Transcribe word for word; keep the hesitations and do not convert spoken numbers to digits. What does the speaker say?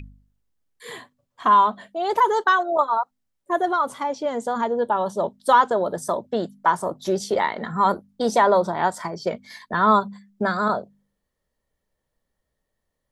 好，因为他在帮我，他在帮我拆线的时候，他就是把我手抓着我的手臂，把手举起来，然后腋下露出来要拆线，然后然后